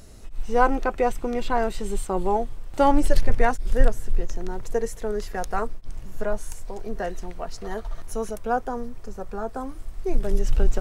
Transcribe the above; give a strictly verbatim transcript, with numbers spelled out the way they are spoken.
Ziarnka piasku mieszają się ze sobą. Tą miseczkę piasku Wy rozsypiecie na cztery strony świata wraz z tą intencją właśnie. Co zaplatam, to zaplatam. Niech będzie splecione.